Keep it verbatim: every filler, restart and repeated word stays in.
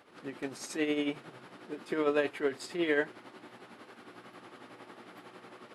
You can see the two electrodes here.